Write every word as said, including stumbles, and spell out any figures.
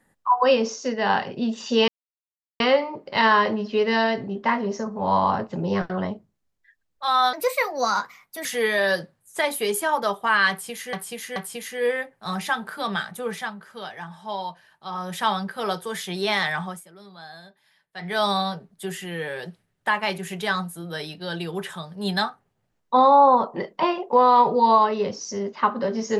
我也是的。以前呃，你觉得你大学生活怎么样嘞？嗯，就是我就是在学校的话，其实其实其实，嗯、上课嘛，就是上课，然后呃，上完课了做实验，然后写论文，反正就是大概就是这样子的一个流程。你呢？哦，那哎，我我也是差不多，就是